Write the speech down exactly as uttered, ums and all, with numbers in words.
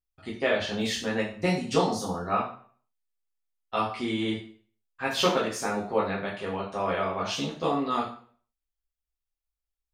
akit kevesen ismernek, Danny Johnsonra, aki hát sokadik számú cornerbackje volt tavaly a Washingtonnak.